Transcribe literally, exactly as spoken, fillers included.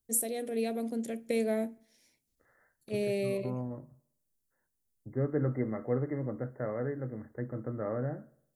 necesaria en realidad para encontrar pega. Porque Eh, yo, yo de lo que me acuerdo que me contaste ahora y lo que me estáis contando ahora.